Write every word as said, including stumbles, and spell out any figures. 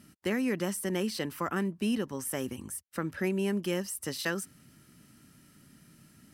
They're your destination for unbeatable savings, from premium gifts to shows.